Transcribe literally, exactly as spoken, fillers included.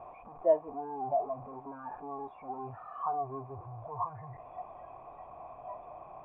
doesn't mean that like there's not literally hundreds of more